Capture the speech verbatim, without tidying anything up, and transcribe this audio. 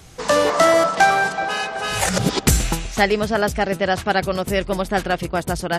Salimos a las carreteras para conocer cómo está el tráfico a estas horas.